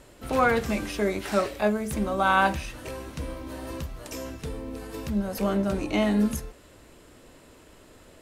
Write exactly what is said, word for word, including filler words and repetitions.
Fourth, make sure you coat every single lash and those ones on the ends.